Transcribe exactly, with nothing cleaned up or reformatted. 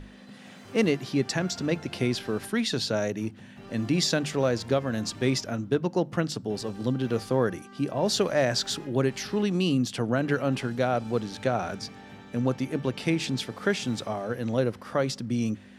In it, he attempts to make the case for a free society and decentralized governance based on biblical principles of limited authority. He also asks what it truly means to render unto God what is God's, and what the implications for Christians are in light of Christ being